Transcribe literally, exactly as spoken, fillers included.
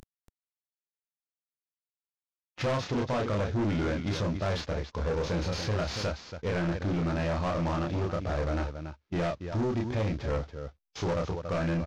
Charles tuli paikalle hyllyen ison päistärikkohevosensa selässä eräänä kylmänä ja harmaana iltapäivänä, ja Bloody Painter, suoratukkainen,